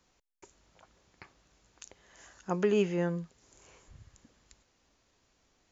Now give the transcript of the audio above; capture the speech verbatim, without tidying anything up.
oblivion